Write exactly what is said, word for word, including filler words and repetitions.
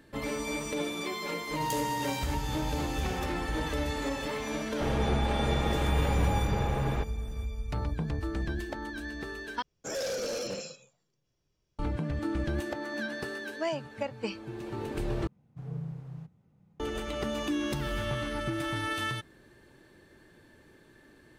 वय करते.